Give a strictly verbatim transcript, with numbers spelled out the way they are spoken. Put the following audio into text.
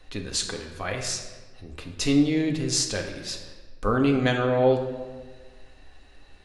to this good advice and continued his studies, burning mineral